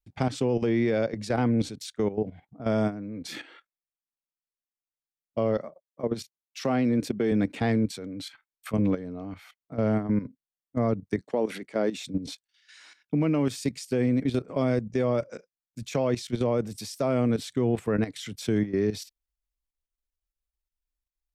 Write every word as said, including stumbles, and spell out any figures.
to pass all the uh, exams at school, and I, I was training to be an accountant, funnily enough. Um, I had the qualifications. And when I was sixteen, it was I had the, uh, the choice was either to stay on at school for an extra two years